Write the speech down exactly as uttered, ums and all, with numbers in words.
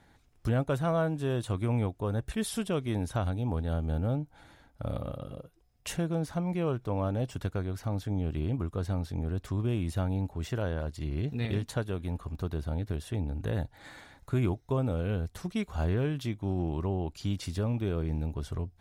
분양가 상한제 적용 요건의 필수적인 사항이 뭐냐면은 어, 최근 삼 개월 동안의 주택가격 상승률이 물가 상승률의 두 배 이상인 곳이라야지 네. 일 차적인 검토 대상이 될 수 있는데 그 요건을 투기 과열지구로 기지정되어 있는 곳으로